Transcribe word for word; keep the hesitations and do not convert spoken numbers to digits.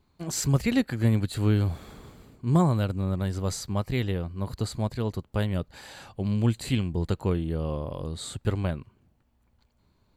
Смотрели когда-нибудь вы? Мало, наверное, наверное, из вас смотрели, но кто смотрел, тот поймет. Мультфильм был такой э, Супермен.